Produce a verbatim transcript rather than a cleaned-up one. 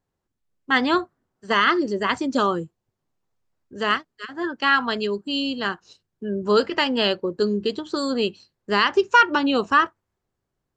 Mà nhá, giá thì là giá trên trời, giá giá rất là cao, mà nhiều khi là ừ, với cái tay nghề của từng kiến trúc sư thì giá thích phát bao nhiêu phát.